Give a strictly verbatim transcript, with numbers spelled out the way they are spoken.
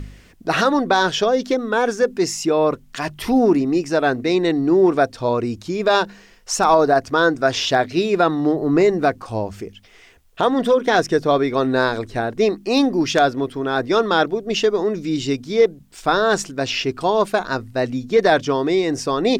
به همون بخشایی که مرز بسیار قطوری میگذارن بین نور و تاریکی و سعادتمند و شقی و مؤمن و کافر. همونطور که از کتابیگان نقل کردیم، این گوشه از متون ادیان مربوط میشه به اون ویژگی فصل و شکاف اولیه در جامعه انسانی